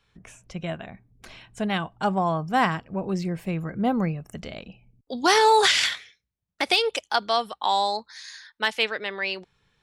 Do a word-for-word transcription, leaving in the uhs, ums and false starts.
together. So now, of all of that, what was your favorite memory of the day? Well, I think above all, my favorite memory